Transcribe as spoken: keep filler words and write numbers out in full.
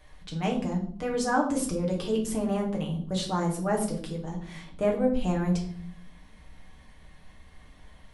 Jamaica, they resolved to steer to Cape Saint Anthony, which lies west of Cuba. They had to repair and